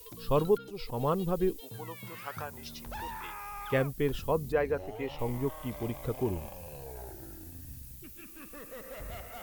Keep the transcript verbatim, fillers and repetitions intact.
সর্বত্র সমানভাবে উপলব্ধ থাকা নিশ্চিত করতে ক্যাম্পের সব জায়গা থেকে সংযোগটি পরীক্ষা করুন।